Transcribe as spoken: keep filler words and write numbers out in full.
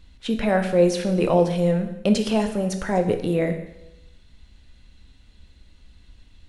she paraphrased from the old hymn into Kathleen's private ear.